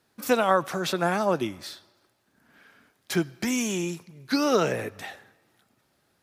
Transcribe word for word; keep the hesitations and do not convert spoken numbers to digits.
in our personalities to be good.